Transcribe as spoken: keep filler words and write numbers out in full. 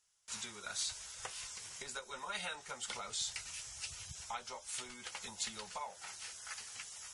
to do with us is that when my hand comes close, I drop food into your bowl.